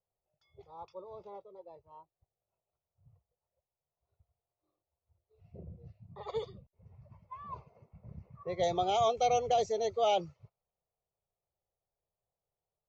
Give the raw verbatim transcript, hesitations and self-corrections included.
Ah, puno sa nato na guys ha. Okay, mga ontaron guys, ini kuan.